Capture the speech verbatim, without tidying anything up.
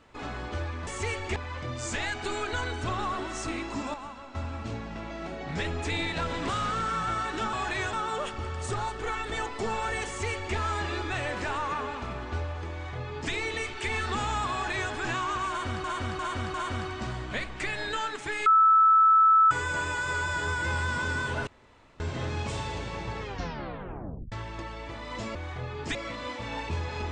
Se tu non fossi qua, metti la mano sopra il mio cuore, si calmerà. Dili che amore avrà e che non finirà.